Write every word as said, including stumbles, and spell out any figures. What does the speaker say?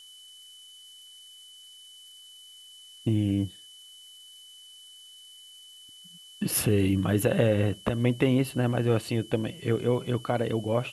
Sim, sei, mas é, também tem isso, né? Mas eu assim, eu também, eu, eu, eu, cara, eu gosto